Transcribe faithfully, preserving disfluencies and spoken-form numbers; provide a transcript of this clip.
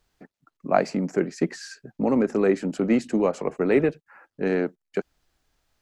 lysine thirty-six monomethylation. So these two are sort of related. Uh, just